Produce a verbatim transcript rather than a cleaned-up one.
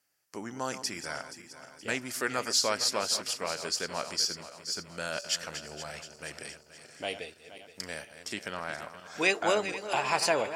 But we might do that. Yeah. Maybe for another Slice Slice subscribers, there might be some, some merch coming your way. Maybe. Maybe. Yeah, keep an eye out. We'll, we'll, um, uh, so